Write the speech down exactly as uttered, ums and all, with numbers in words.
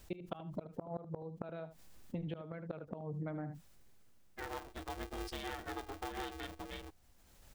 ही काम करता हूँ और बहुत सारा इंजॉयमेंट करता हूँ उसमें मैं।